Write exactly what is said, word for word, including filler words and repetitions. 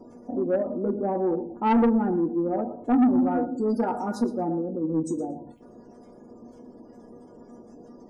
ဒီတော့လောက်ကြဖို့အားလုံးကနေပြီးတော့တတ်နိုင်ပါကြိုးစားအားထုတ်ကြမယ်လို့ယုံကြည်ပါတယ်